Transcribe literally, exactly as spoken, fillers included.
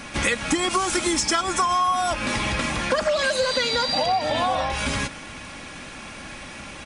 徹底分析しちゃうぞー。覚悟の姿に乗って